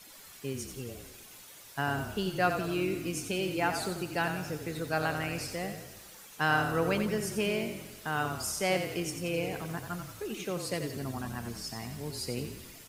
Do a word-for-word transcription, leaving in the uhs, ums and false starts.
is here. Uh, P W is here. Yasu Digani, ελπίζω καλά να είστε. Um, Rawinda's here. Um, Seb is here. I'm, I'm pretty sure Seb is going to want to have his say. We'll see.